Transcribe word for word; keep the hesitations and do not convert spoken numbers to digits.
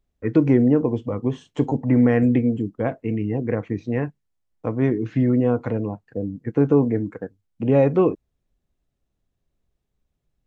Itu gamenya bagus-bagus, cukup demanding juga ininya grafisnya, tapi view-nya keren lah, keren. Itu itu game keren. Dia itu